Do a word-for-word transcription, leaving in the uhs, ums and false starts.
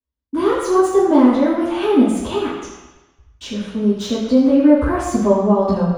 That's what's the matter with Hannah's cat, cheerfully chipped in the irrepressible Waldo.